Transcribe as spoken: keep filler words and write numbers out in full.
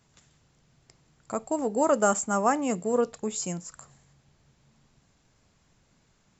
какого года основания город усинск